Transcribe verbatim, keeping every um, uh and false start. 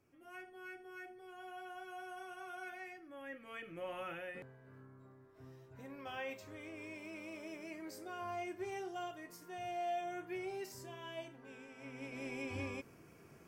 Moi, moi, moi, moi, moi, moi, moi. In my dreams, my beloved's there beside me.